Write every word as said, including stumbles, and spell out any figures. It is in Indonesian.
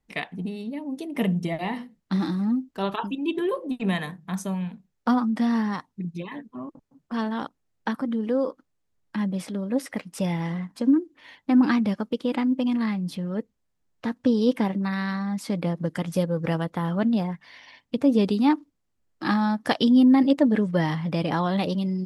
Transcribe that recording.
Kak. Jadi ya mungkin kerja. Heeh. Kalau Kak Vindi dulu gimana? Langsung Oh enggak, kerja atau? kalau aku dulu habis lulus kerja, cuman memang ada kepikiran pengen lanjut, tapi karena sudah bekerja beberapa tahun ya, itu jadinya eh, keinginan itu berubah. Dari awalnya ingin